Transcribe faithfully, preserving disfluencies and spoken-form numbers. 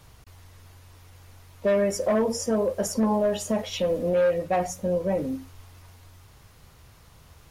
There is also a smaller section near the western rim.